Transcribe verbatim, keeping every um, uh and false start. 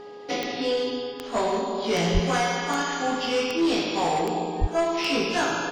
因同玄关发出之念头，公是正。